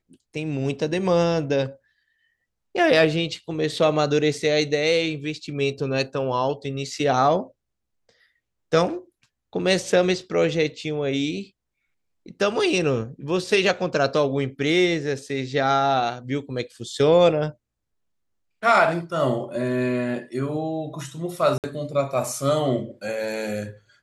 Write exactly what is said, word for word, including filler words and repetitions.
tem muita demanda. E aí a gente começou a amadurecer a ideia, investimento não é tão alto inicial. Então, começamos esse projetinho aí e estamos indo. Você já contratou alguma empresa? Você já viu como é que funciona? Cara, então, é, eu costumo fazer contratação. é,